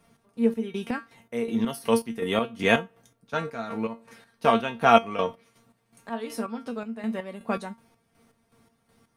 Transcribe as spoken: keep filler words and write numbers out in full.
Io Federica. E il nostro ospite di oggi è? Giancarlo. Ciao Giancarlo. Allora, io sono molto contenta di avere qua Gian